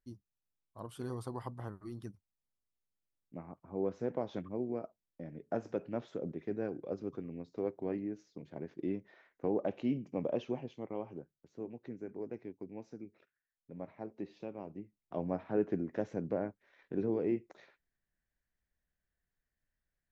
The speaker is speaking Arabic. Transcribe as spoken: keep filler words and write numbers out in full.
معرفش ليه هو سابه حبة حلوين كده. ما هو سابه عشان هو يعني اثبت نفسه قبل كده، واثبت انه مستوى كويس ومش عارف ايه. فهو اكيد ما بقاش وحش مره واحده، بس هو ممكن زي بقول لك يكون واصل لمرحله الشبع دي او مرحله الكسل بقى، اللي هو ايه،